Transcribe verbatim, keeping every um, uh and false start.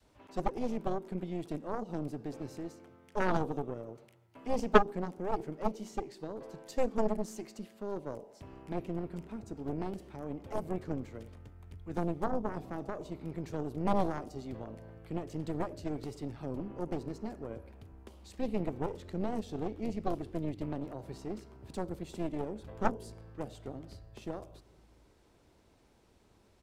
so that EasyBulb can be used in all homes and businesses all over the world. EasyBulb can operate from eighty-six volts to two hundred sixty-four volts, making them compatible with mains power in every country. With only one Wi-Fi box, you can control as many lights as you want, connecting direct to your existing home or business network. Speaking of which, commercially, EasyBulb has been used in many offices, photography studios, pubs, restaurants, shops,